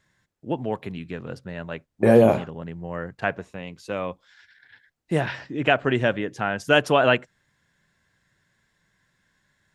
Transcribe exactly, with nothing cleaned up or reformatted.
what more can you give us, man? Like, we yeah, can't yeah. handle anymore type of thing. So yeah, it got pretty heavy at times. So that's why, like,